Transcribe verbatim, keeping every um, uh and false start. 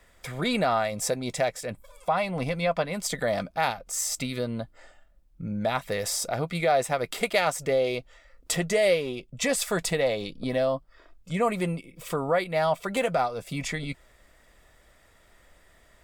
three nine, send me a text, and finally hit me up on Instagram at Stephen Mathis. I hope you guys have a kick-ass day today, just for today, you know? You don't even, for right now, forget about the future. You